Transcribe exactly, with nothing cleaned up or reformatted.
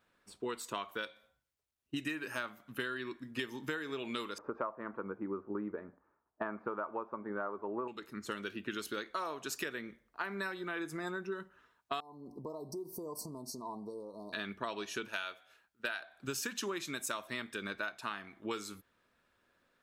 sports talk that he did have very give very little notice to Southampton that he was leaving. And so that was something that I was a little bit concerned that he could just be like, oh, just kidding, I'm now United's manager. Um, but I did fail to mention on there, uh, and probably should have, that the situation at Southampton at that time was